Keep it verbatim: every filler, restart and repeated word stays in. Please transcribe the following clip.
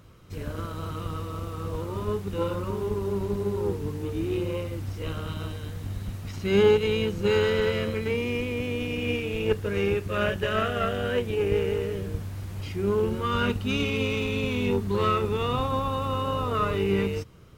К сирій землі припадає, чумаків благає.